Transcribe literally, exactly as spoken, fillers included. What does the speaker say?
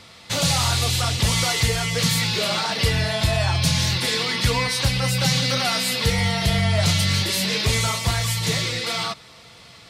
Оно закутает дым сигарет. Ты уйдешь, как настанет рассвет. Если мы на постели на...